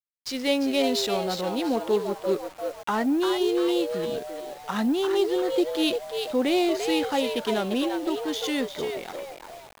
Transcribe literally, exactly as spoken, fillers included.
自然現象などに基づくアニミズム、アニミズム的奴隷崇拝的な民族宗教である。